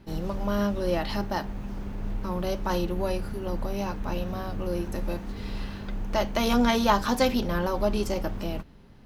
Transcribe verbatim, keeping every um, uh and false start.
นี้มากๆเลยอะถ้าแบบเราได้ไปด้วยคือเราก็อยากไปมากเลยแต่แบบแต่แต่ยังไงอยากเข้าใจผิดนะเราก็ดีใจกับแก